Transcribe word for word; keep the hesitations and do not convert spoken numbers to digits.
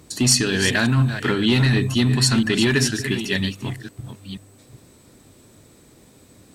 solsticio de verano proviene de tiempos anteriores al cristianismo.